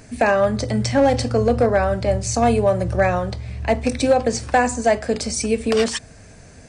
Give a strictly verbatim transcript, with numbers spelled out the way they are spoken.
found until I took a look around and saw you on the ground. I picked you up as fast as I could to see if you were